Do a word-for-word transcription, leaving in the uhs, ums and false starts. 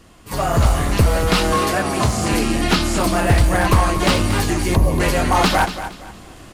Let me see some of that Grandma Ye. You get rid of my rap.